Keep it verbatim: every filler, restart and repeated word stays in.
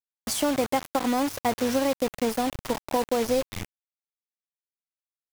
des performances a toujours été présente pour proposer